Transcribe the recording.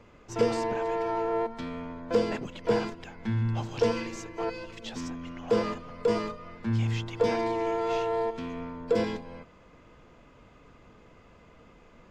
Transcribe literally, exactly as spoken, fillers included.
Jsem spravedlivý. Neboť pravda, hovorili sme o ní v čase minulém, je vždy pravdivý.